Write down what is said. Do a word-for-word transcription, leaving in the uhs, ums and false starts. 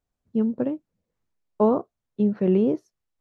siempre o infeliz